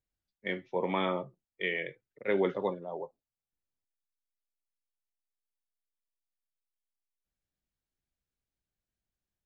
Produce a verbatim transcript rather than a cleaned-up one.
en forma eh, revuelta con el agua.